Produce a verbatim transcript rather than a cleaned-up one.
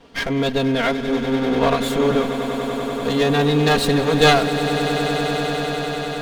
محمدا عبده ورسوله بين للناس الهدى